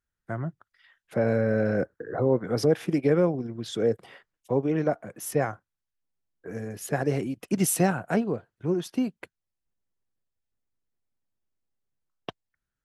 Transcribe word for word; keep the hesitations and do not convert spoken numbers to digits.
فاهمة؟ فهو بيبقى ظاهر فيه الإجابة وال- والسؤال. فهو بيقول لي لا، الساعة. آه، الساعة ليها ايد، ايد الساعة، ايوه اللي هو الاستيك.